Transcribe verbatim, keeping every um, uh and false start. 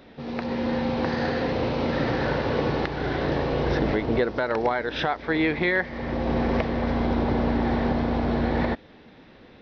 See if we can get a better, wider shot for you here.